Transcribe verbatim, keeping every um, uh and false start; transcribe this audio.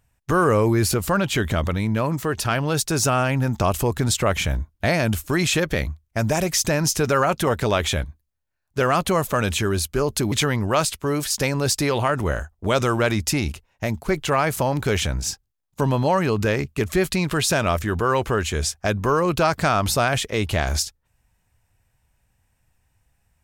Burrow is a furniture company known for timeless design and thoughtful construction, and free shipping, and that extends to their outdoor collection. Their outdoor furniture is built to featuring rust-proof stainless steel hardware, weather-ready teak, and quick-dry foam cushions. For Memorial Day, get fifteen percent off your Burrow purchase at burrow dot com slash acast.